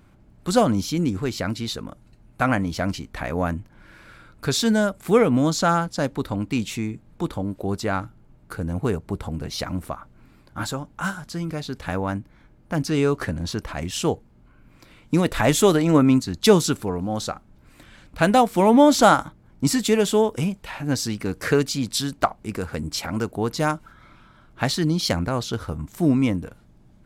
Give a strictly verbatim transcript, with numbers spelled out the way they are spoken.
不知道你心里会想起什么？当然你想起台湾。可是呢，福尔摩沙在不同地区、不同国家可能会有不同的想法啊，说啊，这应该是台湾，但这也有可能是台塑，因为台塑的英文名字就是福尔摩沙。谈到福尔摩沙，你是觉得说，诶，它那是一个科技之岛，一个很强的国家，还是你想到是很负面的？